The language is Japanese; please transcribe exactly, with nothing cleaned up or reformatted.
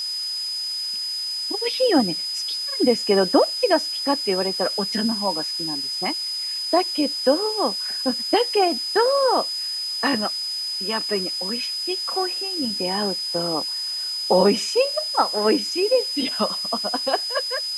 コーヒーはね、好きなんですけど、どっちが好きかって言われたらお茶の方が好きなんですね。だけど、うん、だけど、あの、やっぱりね、美味しいコーヒーに出会うと、美味しいのは美味しいですよ。